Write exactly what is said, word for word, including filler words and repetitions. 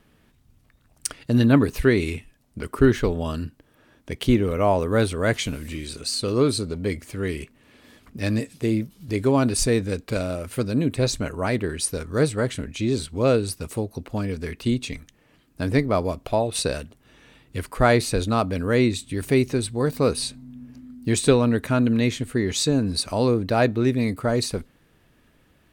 And then number three, the crucial one, the key to it all, the resurrection of Jesus. So those are the big three. And they they, they go on to say that uh, for the New Testament writers, the resurrection of Jesus was the focal point of their teaching. And think about what Paul said. If Christ has not been raised, your faith is worthless. You're still under condemnation for your sins. All who have died believing in Christ have